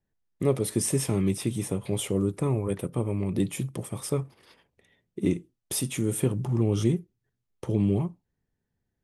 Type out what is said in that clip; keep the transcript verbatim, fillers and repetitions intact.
Non, parce que c'est c'est un métier qui s'apprend sur le tas. En vrai, t'as pas vraiment d'études pour faire ça. Et si tu veux faire boulanger, pour moi,